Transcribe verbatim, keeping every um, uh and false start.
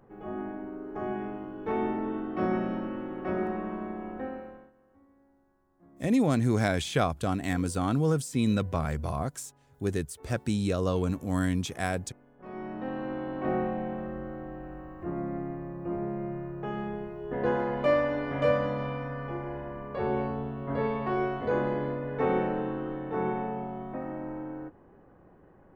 Anyone who has shopped on Amazon will have seen the buy box with its peppy yellow and orange ad to